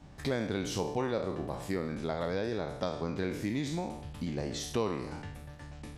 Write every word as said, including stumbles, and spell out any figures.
Mezcla entre el sopor y la preocupación, entre la gravedad y el hartazgo, entre el cinismo y la historia.